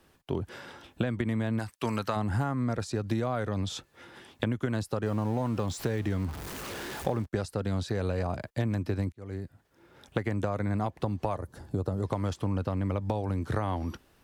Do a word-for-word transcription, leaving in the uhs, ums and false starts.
Lempinimiä tunnetaan Hammers ja The Irons, ja nykyinen stadion on London Stadium, Olympiastadion siellä, ja ennen tietenkin oli legendaarinen Upton Park, jota, joka myös tunnetaan nimellä Bowling Ground.